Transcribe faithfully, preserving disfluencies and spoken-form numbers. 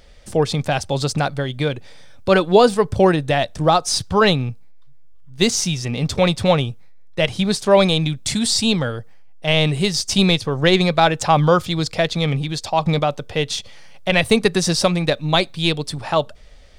Forcing fastballs, just not very good. But it was reported that throughout spring this season in twenty twenty that he was throwing a new two-seamer, and his teammates were raving about it. Tom Murphy was catching him, and he was talking about the pitch. And I think that this is something that might be able to help